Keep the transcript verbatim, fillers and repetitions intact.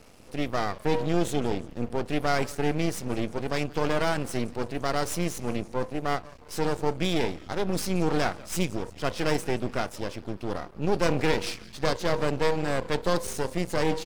împotriva fake news-ului, împotriva extremismului, împotriva intoleranței, împotriva rasismului, împotriva xenofobiei. Avem un singur leac, sigur, și acela este educația și cultura. Nu dăm greș și de aceea vă îndemn pe toți să fiți aici